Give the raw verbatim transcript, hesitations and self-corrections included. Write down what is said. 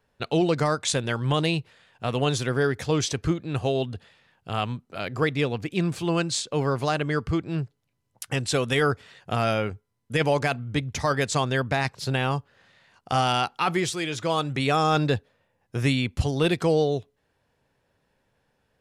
oligarchs and their money, uh, the ones that are very close to Putin, hold um, a great deal of influence over Vladimir Putin. And so they're uh, they've all got big targets on their backs now. Uh, obviously, it has gone beyond the political